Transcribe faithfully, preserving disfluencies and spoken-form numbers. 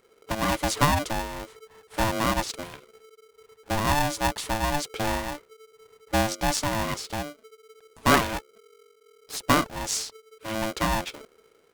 The life is hard to live for a modest man, who always looks for what is pure, who is disinterested, quiet, spotless, and intelligent.